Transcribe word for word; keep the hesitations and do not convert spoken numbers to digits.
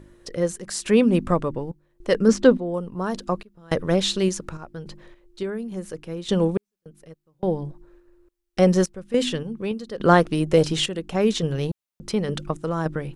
It is extremely probable that Mister Vaughan might occupy Rashleigh's apartment during his occasional residence at the Hall, and his profession rendered it likely that he should occasionally be a tenant of the library.